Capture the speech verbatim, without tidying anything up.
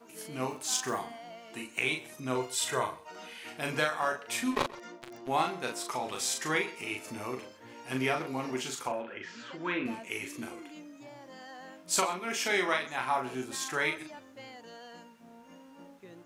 note strum, the eighth note strum. And there are two, one that's called a straight eighth note, and the other one which is called a swing eighth note. So I'm going to show you right now how to do the straight.